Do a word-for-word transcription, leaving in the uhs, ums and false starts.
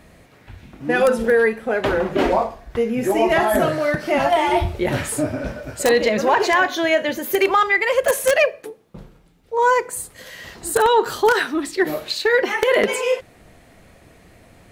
That was very clever. Did you see that somewhere, Kathy? Yes. So did James. Watch out, Juliet. There's a city. Mom, you're going to hit the city blocks. So close. Your shirt hit it.